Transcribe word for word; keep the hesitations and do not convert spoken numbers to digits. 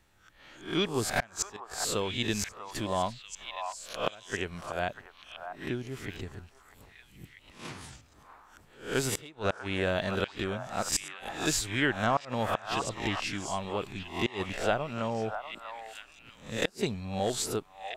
Dude was kind of sick, so he didn't stay too long. But I forgive him for that. Dude, you're forgiven. There's a table that we uh, ended up doing. Uh, this is weird. Now I don't know if I should update you on what we did, because I don't know. I think most of